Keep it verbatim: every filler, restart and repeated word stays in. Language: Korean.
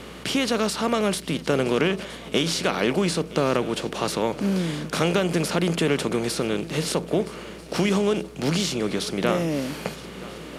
피해자가 사망할 수도 있다는 거를 A씨가 알고 있었다라고 저 봐서 음. 강간 등 살인죄를 적용했었는 했었고 구형은 무기징역이었습니다. 네.